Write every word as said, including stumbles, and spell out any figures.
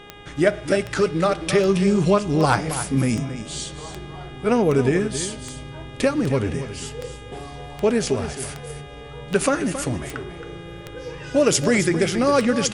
Yet they could not tell you what life means. They don't know what it is. Tell me what it is. What is life? Define it for me. Well, it's breathing. They say, no, you're just